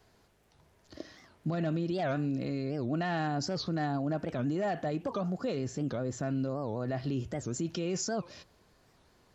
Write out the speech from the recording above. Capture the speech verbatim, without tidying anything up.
Bueno, Miriam, eh, una, sos una, una precandidata y pocas mujeres encabezando las listas, así que eso